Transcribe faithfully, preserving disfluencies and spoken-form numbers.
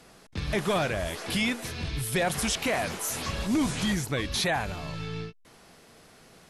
Agora, Kid versus Cat no Disney Channel.